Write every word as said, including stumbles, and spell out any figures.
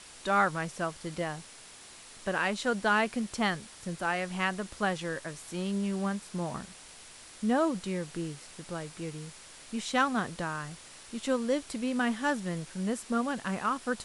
starve myself to death. But I shall die content, since I have had the pleasure of seeing you once more." "No, dear Beast," replied Beauty, "you shall not die. You shall live to be my husband. From this moment I offer to